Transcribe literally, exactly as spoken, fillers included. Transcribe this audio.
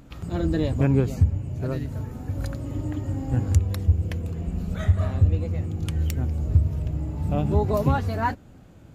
Yan guys. Yan. Yan. Bugo mo, sirat.